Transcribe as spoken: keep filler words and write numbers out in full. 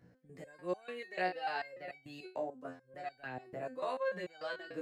Дорогой, дорогая, дорогие оба, дорогая, дорогого довела до